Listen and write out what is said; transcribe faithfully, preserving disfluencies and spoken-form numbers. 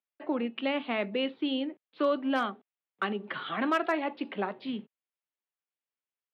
कुडीतलें हें बेसीन चोदलां आनी घाण मारता ह्या चिखलाची.